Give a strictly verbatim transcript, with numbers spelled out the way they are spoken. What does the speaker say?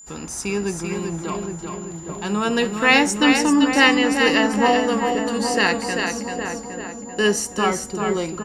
and seal the green dot. And when they press them simultaneously and hold them for two seconds, they start to blink.